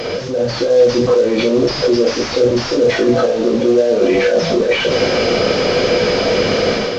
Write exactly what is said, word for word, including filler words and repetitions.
This uh, equation possesses certain symmetry called the duality transformation.